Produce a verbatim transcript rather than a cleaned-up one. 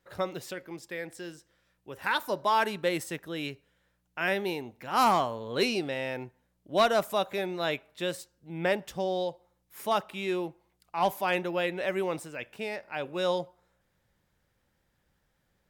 overcome the circumstances with half a body, basically. I mean, golly, man. What a fucking, like, just mental fuck you. I'll find a way. And everyone says I can't. I will.